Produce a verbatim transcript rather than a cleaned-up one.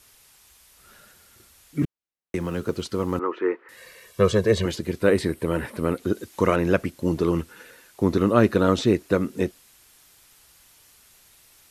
Teemana, joka tuosta varmaan nousee, nousee ensimmäistä kertaa esille tämän, tämän Koranin läpikuuntelun kuuntelun aikana, on se, että, että